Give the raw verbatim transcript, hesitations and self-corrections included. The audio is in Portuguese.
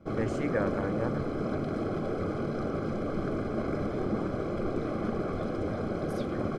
investigar, tá ligado?